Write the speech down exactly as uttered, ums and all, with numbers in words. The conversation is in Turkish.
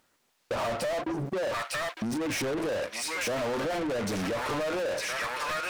Hata bizde. Bize şöyle. Ben oradan geldim. Yapıları